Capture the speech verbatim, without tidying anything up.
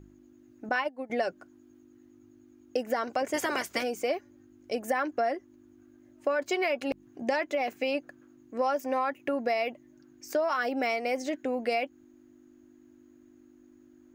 Bye good luck. Example से समझते हैं इसे। Example, fortunately the traffic was not to bad so I managed to get